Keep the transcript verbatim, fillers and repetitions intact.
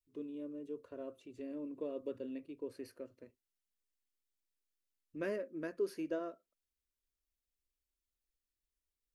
दुनिया में जो खराब चीजें हैं उनको आप बदलने की कोशिश करते। मैं मैं तो सीधा